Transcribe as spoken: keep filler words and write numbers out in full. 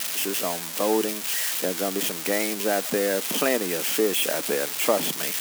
some boating. There's going to be some games out there. Plenty of fish out there, trust me.